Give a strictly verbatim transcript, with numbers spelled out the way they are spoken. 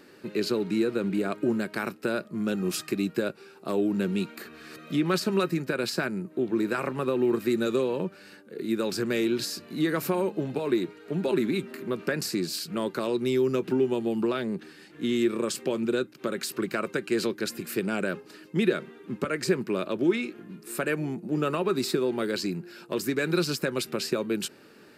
És el dia d'enviar una carta manuscrita a un amic. I m'ha semblat interessant oblidar-me de l'ordinador i dels emails i agafar un boli, un boli Bic, no et pensis, no cal ni una pluma Montblanc, i respondre't per explicar-te què és el que estic fent ara. Mira, per exemple, avui farem una nova edició del magazín. Els divendres estem especialment